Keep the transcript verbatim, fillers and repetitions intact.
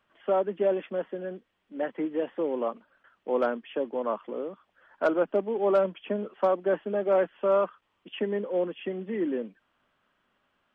İqtisadi gəlişməsinin nəticəsi olan Olimpikə qonaqlıq. Əlbəttə bu Olimpikin sabiqəsinə qayıtsaq, iki min on ikinci ilin